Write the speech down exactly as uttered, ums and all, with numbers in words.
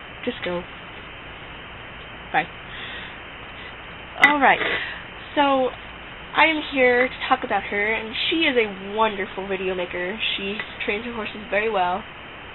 Just go. Bye. Alright, so I am here to talk about her, and she is a wonderful video maker. She trains her horses very well.